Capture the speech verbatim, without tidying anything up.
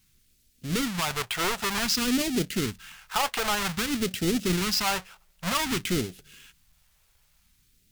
live by the truth unless I know the truth? How can I obey the truth unless I know the truth?